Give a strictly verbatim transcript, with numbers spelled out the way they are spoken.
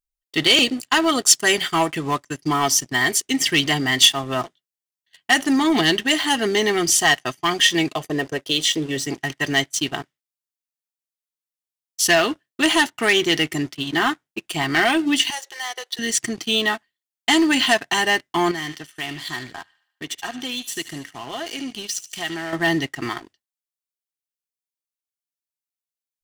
Today, I will explain how to work with mouse and ants in three-dimensional world. At the moment, we have a minimum set for functioning of an application using Alternativa. So, we have created a container, a camera which has been added to this container, and we have added onEnterFrame handler, which updates the controller and gives camera render command.